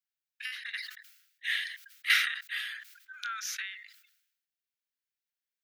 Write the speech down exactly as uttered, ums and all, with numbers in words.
No sé.